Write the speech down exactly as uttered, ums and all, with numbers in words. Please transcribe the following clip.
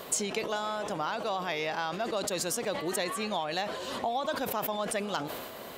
刺激啦，同埋一個係誒一個敘述式嘅古仔之外咧，我覺得佢發放個正能